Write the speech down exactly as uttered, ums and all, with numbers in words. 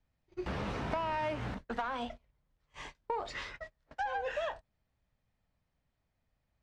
Bye. Bye. What?